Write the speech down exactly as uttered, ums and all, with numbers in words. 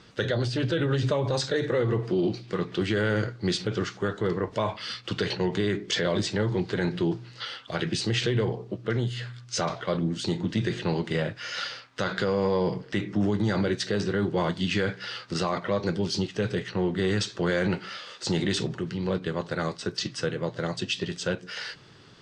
Tak já myslím, že to je důležitá otázka i pro Evropu, protože my jsme trošku jako Evropa tu technologii přejali z jiného kontinentu a kdybychom šli do úplných základů vzniku té technologie, tak uh, ty původní americké zdroje uvádí, že základ nebo vznik té technologie je spojen s někdy s obdobím let devatenáct set třicet, devatenáct set čtyřicet.